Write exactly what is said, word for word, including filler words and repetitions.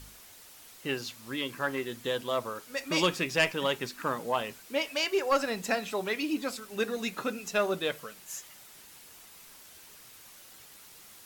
his reincarnated dead lover, may, who looks exactly like his current wife. May, maybe it wasn't intentional. Maybe he just literally couldn't tell the difference.